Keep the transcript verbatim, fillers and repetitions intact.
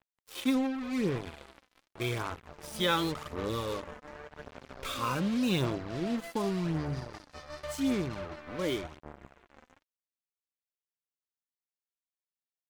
秋月两相和，潭面无风尽未